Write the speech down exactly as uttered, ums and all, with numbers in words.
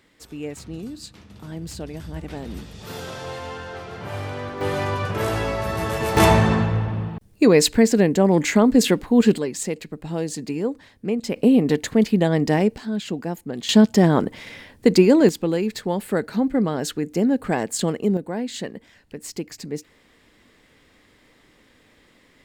S B S News, I'm Sonia Heidemann. U S President Donald Trump is reportedly set to propose a deal meant to end a twenty-nine day partial government shutdown. The deal is believed to offer a compromise with Democrats on immigration, but sticks to Mister